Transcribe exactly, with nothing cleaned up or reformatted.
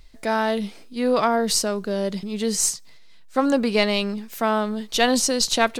God, you are so good. You just, from the beginning, from Genesis chapter